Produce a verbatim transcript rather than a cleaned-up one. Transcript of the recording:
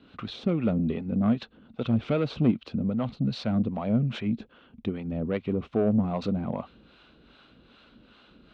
It was so lonely in the night that I fell asleep to the monotonous sound of my own feet doing their regular four miles an hour.